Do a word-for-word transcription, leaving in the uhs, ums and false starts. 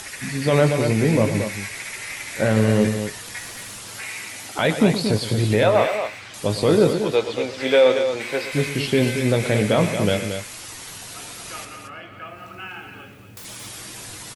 Die sollen einfach so ein Ding machen. Ähm, Eignungstest für die Lehrer? Was soll das? So, dass wenn die Lehrer den Test nicht bestehen, sind dann keine Beamten mehr.